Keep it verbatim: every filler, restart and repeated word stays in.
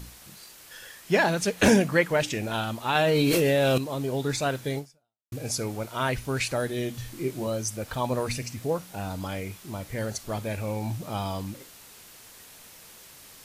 Yeah, that's a great question. Um, I am on the older side of things. And so when I first started, it was the Commodore sixty-four. Uh, my, my parents brought that home. Um,